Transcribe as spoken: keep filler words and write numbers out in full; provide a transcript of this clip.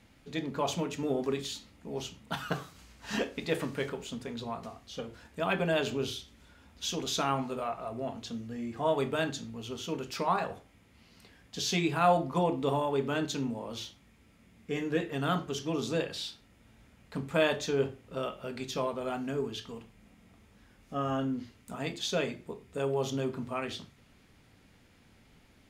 It didn't cost much more, but it's awesome. Different pickups and things like that. So the Ibanez was the sort of sound that I, I want, and the Harley Benton was a sort of trial to see how good the Harley Benton was in the, an amp as good as this compared to a, a guitar that I know is good. And I hate to say it, but there was no comparison.